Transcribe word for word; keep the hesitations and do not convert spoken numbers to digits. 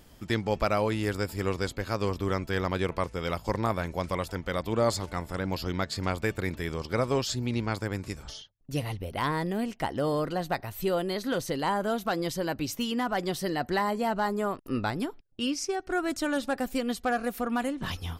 El tiempo para hoy es de cielos despejados durante la mayor parte de la jornada. En cuanto a las temperaturas, alcanzaremos hoy máximas de treinta y dos grados y mínimas de veintidós. Llega el verano, el calor, las vacaciones, los helados, baños en la piscina, baños en la playa, baño... ¿Baño? ¿Y si aprovecho las vacaciones para reformar el baño?